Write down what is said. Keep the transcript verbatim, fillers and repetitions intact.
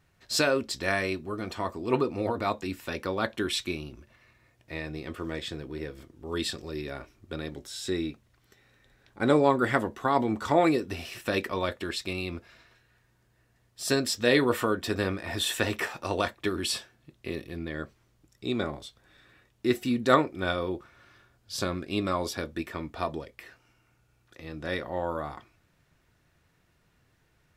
So today we're going to talk a little bit more about the fake elector scheme and the information that we have recently uh, been able to see. I no longer have a problem calling it the fake elector scheme, since they referred to them as fake electors in, in their emails. If you don't know, some emails have become public, and they are uh,